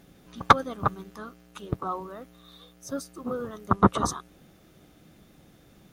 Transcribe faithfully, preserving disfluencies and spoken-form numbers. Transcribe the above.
Tipo de argumento que Vauger sostuvo durante muchos años.